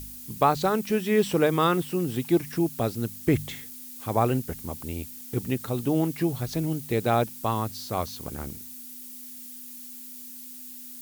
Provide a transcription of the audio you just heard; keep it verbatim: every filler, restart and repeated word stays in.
باسان چھُ زِ سلیمان سُنٛد ذِکِر چھُ پزنہٕ پیٚٹھۍ حوالن پٮ۪ٹھ مبنی، ابن خلدون چھُ ہسٮ۪ن ہُنٛد تعداد پانژھ ساس وَنان۔